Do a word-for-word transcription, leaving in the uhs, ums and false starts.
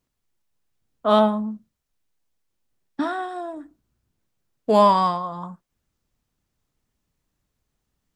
아, 와,